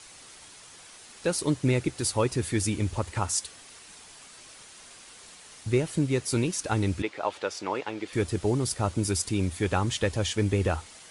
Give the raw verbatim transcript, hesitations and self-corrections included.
Das und mehr gibt es heute für Sie im Podcast. Werfen wir zunächst einen Blick auf das neu eingeführte Bonuskartensystem für Darmstädter Schwimmbäder.